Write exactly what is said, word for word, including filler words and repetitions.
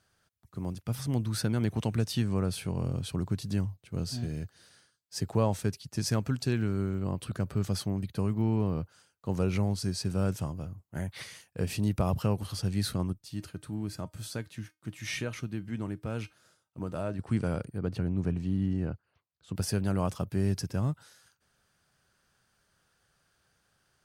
comment dire, pas forcément douce amère, mais contemplative, voilà, sur, euh, sur le quotidien. Tu vois, c'est, ouais. c'est quoi, en fait, quitter. C'est un peu le, le, un truc un peu façon Victor Hugo, euh, quand Valjean s'évade, enfin, bah, ouais, euh, finit par après reconstruire sa vie sous un autre titre et tout. C'est un peu ça que tu, que tu cherches au début dans les pages, en mode, ah, du coup, il va, il va bâtir une nouvelle vie, euh, son passé va venir le rattraper, et cetera.